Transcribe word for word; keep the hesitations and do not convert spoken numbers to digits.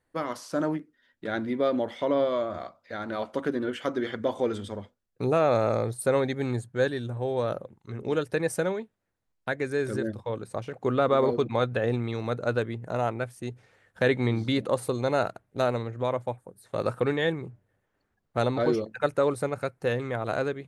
بقى على الثانوي، يعني دي بقى مرحلة يعني أعتقد إن مفيش حد بيحبها خالص بصراحة. لا، الثانوي دي بالنسبة لي اللي هو من أولى لتانية ثانوي حاجة زي الزفت تمام. خالص، عشان كلها بقى باخد اه. مواد علمي ومواد أدبي. أنا عن نفسي خارج من بيت بالظبط. أصلا إن أنا لا، أنا مش بعرف أحفظ، فدخلوني علمي. فلما أخش أيوه. دخلت أول سنة خدت علمي على أدبي.